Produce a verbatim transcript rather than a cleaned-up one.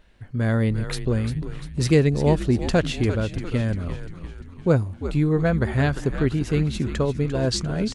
Marion explained, is getting awfully touchy about the piano. Well, do you remember half the pretty things you told me last night?